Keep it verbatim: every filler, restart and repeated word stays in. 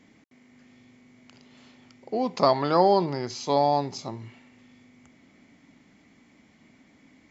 утомленные солнцем